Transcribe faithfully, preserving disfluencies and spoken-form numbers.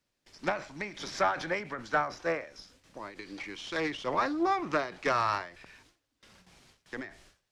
Not for me, it's for Sergeant Abrams downstairs. Why didn't you say so? I love that guy. Come here.